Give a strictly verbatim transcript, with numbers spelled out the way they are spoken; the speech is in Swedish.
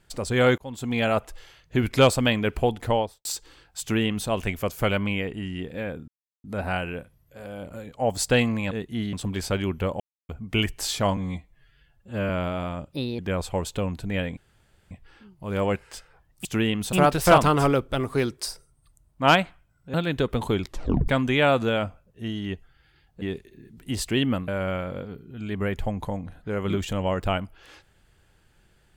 Alltså jag har ju konsumerat hutlösa mängder podcasts, streams och allting för att följa med i eh, det här eh, avstängningen i, som Blizzard gjorde av Blitzchung eh, i deras Hearthstone-turnering. Och det har varit streams. För att, för att han höll upp en skylt? Nej, han höll inte upp en skylt. Skanderade i, i, i streamen eh, Liberate Hong Kong, The Revolution of Our Time.